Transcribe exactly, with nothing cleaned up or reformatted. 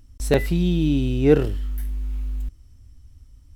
سفير